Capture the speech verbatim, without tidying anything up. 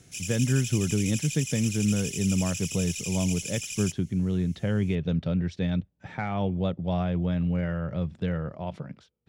vendors who are doing interesting things in the in the marketplace, along with experts who can really interrogate them to understand how, what, why, when, where of their offerings.